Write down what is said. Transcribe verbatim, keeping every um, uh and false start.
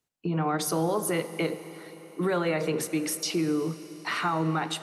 you know, our souls, it, it really, I think, speaks to how much